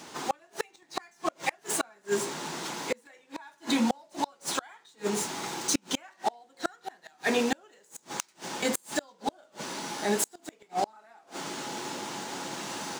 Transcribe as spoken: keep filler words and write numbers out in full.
One of the things your textbook emphasizes is that you have to do multiple extractions to get all the compound out. I mean, notice, it's still blue, and it's still taking a lot out.